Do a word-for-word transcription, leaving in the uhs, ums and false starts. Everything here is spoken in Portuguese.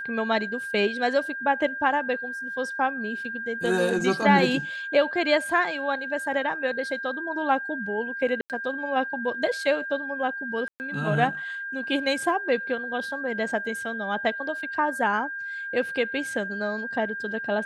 que meu marido fez, mas eu fico batendo parabéns como se não fosse para mim, fico tentando é, distrair. Eu queria sair, o aniversário era meu, eu deixei todo mundo lá com o bolo, queria deixar todo mundo lá com o bolo, deixei eu, todo mundo lá com o bolo, fui embora, uhum. não quis nem saber, porque eu não gosto também dessa atenção, não. Até quando eu fui casar, eu fiquei pensando, não, não quero toda aquela